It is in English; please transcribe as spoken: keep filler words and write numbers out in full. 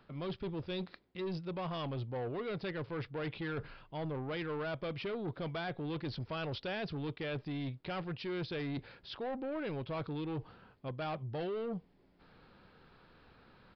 most people think is the Bahamas Bowl. We're going to take our first break here on the Raider Wrap-Up Show. We'll come back. We'll look at some final stats. We'll look at the Conference U S A scoreboard, and we'll talk a little about bowl